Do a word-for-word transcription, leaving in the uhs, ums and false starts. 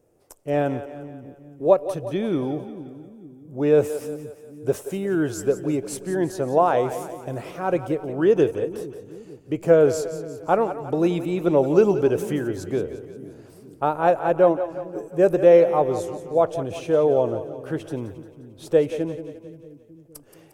and what to do with the fears that we experience in life and how to get rid of it, because I don't believe even a little bit of fear is good. I, I, I don't. The other day I was watching a show on a Christian station,